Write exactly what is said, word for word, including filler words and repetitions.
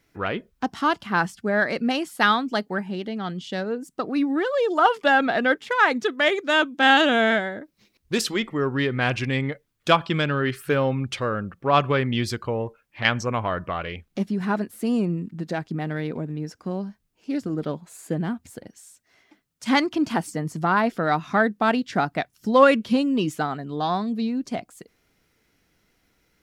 right? A podcast where it may sound like we're hating on shows, but we really love them and are trying to make them better. This week, we're reimagining documentary film turned Broadway musical, Hands on a Hard Body. If you haven't seen the documentary or the musical, here's a little synopsis. Ten contestants vie for a hard body truck at Floyd King Nissan in Longview, Texas.